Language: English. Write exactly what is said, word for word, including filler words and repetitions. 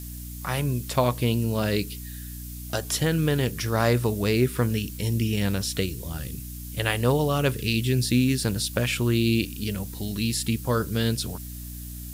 I'm talking like a ten minute drive away from the Indiana state line. And I know a lot of agencies, and especially, you know, police departments or